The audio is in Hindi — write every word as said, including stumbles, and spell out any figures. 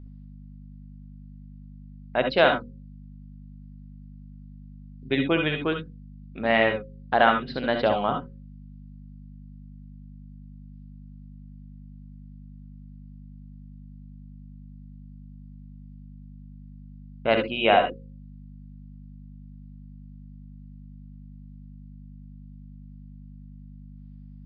अच्छा, बिल्कुल बिल्कुल, मैं आराम से सुनना चाहूंगा। घर की याद।